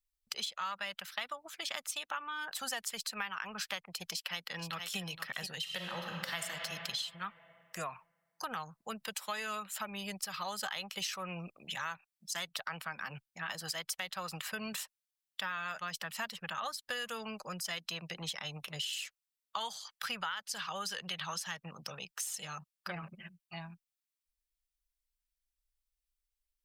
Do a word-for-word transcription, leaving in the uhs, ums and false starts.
Ich arbeite freiberuflich als Hebamme, zusätzlich zu meiner Angestellten-Tätigkeit in der Klinik. Also ich bin auch im Kreißsaal tätig, ne? Ja, genau. Und betreue Familien zu Hause eigentlich schon, ja, seit Anfang an. Ja, also seit zweitausendfünf. Da war ich dann fertig mit der Ausbildung und seitdem bin ich eigentlich auch privat zu Hause in den Haushalten unterwegs. Ja, genau. Ja, ja.